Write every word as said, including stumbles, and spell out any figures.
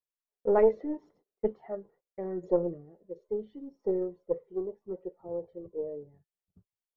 Licensed to Tempe, Arizona, the station serves the Phoenix metropolitan area.